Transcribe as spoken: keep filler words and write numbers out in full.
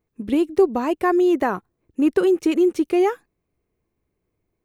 Brake ᱫᱚ ᱵᱟᱭ ᱠᱟᱹᱢᱤᱭᱮᱫᱟ᱾ ᱱᱤᱛᱚᱜ ᱤᱧ ᱪᱮᱫ ᱤᱧ ᱪᱤᱠᱟᱹᱭᱟ?